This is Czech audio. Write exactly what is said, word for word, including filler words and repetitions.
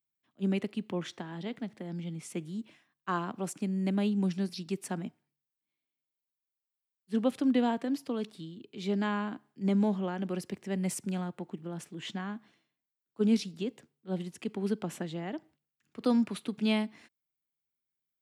Oni mají takový polštářek, na kterém ženy sedí a vlastně nemají možnost řídit sami. Zhruba v tom devátém století žena nemohla, nebo respektive nesměla, pokud byla slušná, koně řídit, byla vždycky pouze pasažér. Potom postupně